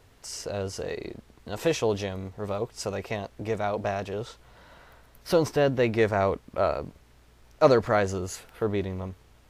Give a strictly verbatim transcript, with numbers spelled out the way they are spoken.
as a, an official gym revoked, so they can't give out badges. So instead they give out uh, other prizes for beating them.